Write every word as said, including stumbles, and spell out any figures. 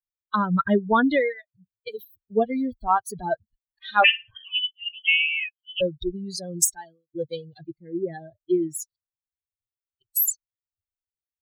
um, I wonder if what are your thoughts about how the Blue Zone style of living of Icaria is